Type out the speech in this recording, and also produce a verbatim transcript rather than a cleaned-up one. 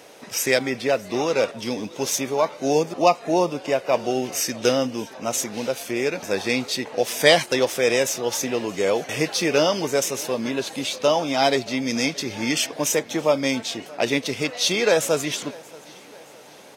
ser a mediadora de um possível acordo. O acordo que acabou se dando na segunda-feira, a gente oferta e oferece o auxílio aluguel, retiramos essas famílias que estão em áreas de iminente risco, consecutivamente a gente retira essas estruturas